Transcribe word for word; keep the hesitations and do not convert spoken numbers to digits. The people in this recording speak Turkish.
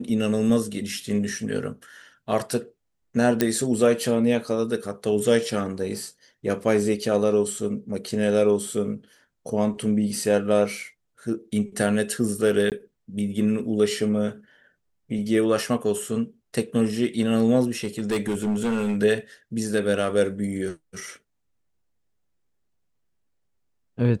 inanılmaz geliştiğini düşünüyorum. Artık neredeyse uzay çağını yakaladık. Hatta uzay çağındayız. Yapay zekalar olsun, makineler olsun, kuantum bilgisayarlar, hı- internet hızları, bilginin ulaşımı, bilgiye ulaşmak olsun. Teknoloji inanılmaz bir şekilde gözümüzün önünde bizle beraber büyüyor. Evet.